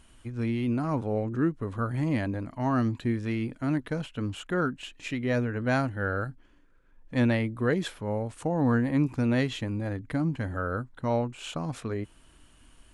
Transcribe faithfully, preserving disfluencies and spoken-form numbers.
the novel droop of her hand and arm to the unaccustomed skirts she gathered about her, and a graceful forward inclination that had come to her, called softly,